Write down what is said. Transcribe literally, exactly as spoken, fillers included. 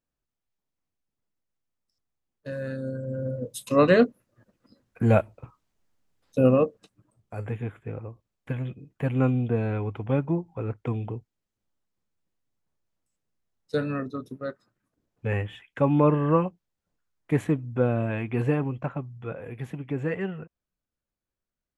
آه، استراليا. لا. اختيارات. عندك اختيارات. تير- تيرلاند وتوباجو ولا التونجو؟ ترينيداد وتوباغو. ماشي. كم مرة كسب آه، الجزائر منتخب كسب الجزائر